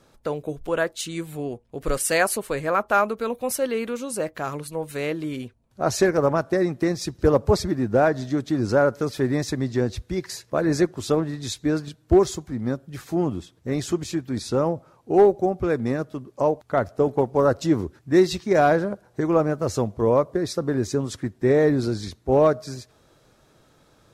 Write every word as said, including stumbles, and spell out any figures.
tão corporativo. O processo foi relatado pelo conselheiro José Carlos Novelli. Acerca da matéria, entende-se pela possibilidade de utilizar a transferência mediante Pix para execução de despesas por suprimento de fundos, em substituição ou complemento ao cartão corporativo, desde que haja regulamentação própria, estabelecendo os critérios, as hipóteses.